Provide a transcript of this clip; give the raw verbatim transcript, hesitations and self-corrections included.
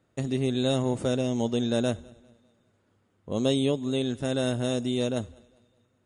يهده الله فلا مضل له ومن يضلل فلا هادي له